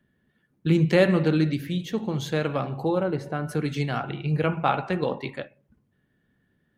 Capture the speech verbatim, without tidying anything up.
L'interno dell'edificio conserva ancora le stanze originali, in gran parte gotiche.